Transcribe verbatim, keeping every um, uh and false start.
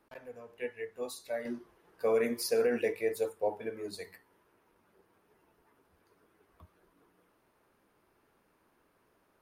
The band adopted retro style covering several decades of popular music.